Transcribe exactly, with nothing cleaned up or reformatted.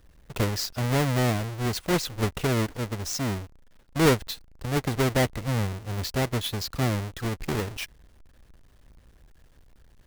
case, a young man who was forcibly carried over the sea lived to make his way back to England and establish his claim to a peerage.